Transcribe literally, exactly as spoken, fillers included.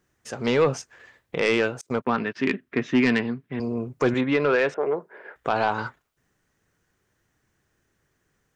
mis amigos, ellos me puedan decir que siguen en, en, pues viviendo de eso, ¿no? Para